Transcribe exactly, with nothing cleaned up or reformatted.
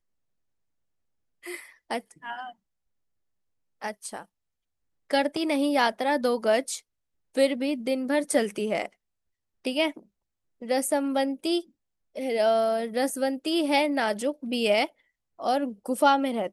अच्छा। अच्छा। करती नहीं यात्रा दो गज, फिर भी दिन भर चलती है। ठीक है। रसमवंती, अ, रसवंती है, नाजुक भी है, और गुफा में रहती